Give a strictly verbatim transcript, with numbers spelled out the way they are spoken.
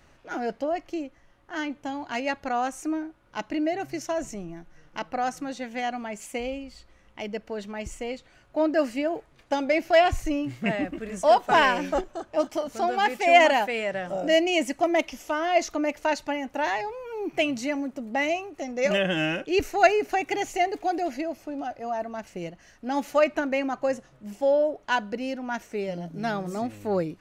Não, eu tô aqui. Ah, então, aí a próxima, a primeira eu fiz sozinha. A próxima já vieram mais seis, aí depois mais seis. Quando eu vi, eu, também foi assim. É, por isso que Opa, eu falei. eu tô, sou uma vi, feira. uma feira. Denise, como é que faz? Como é que faz para entrar? Eu não entendia muito bem, entendeu? Uhum. E foi, foi crescendo. Quando eu vi, eu, fui uma, eu era uma feira. Não foi também uma coisa, vou abrir uma feira. Não, não Sim. foi.